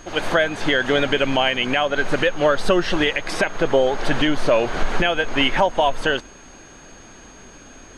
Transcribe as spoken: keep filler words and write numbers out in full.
with friends here doing a bit of mining now that it's a bit more socially acceptable to do so, now that the health officers